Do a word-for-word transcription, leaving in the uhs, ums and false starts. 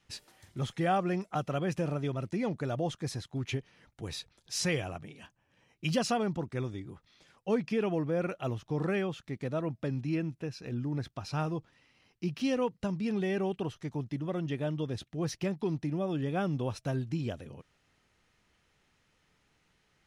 los que hablen a través de Radio Martí, aunque la voz que se escuche, pues, sea la mía. Y ya saben por qué lo digo. Hoy quiero volver a los correos que quedaron pendientes el lunes pasado y quiero también leer otros que continuaron llegando después, que han continuado llegando hasta el día de hoy.